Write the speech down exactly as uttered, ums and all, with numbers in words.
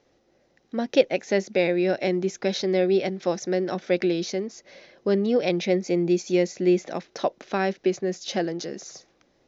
market access barrier and discretionary enforcement of regulations were new entrants in this year's list of top five business challenges